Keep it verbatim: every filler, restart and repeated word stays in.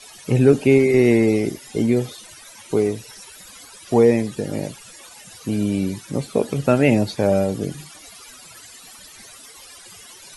es lo que ellos pues pueden tener y nosotros también, o sea, de-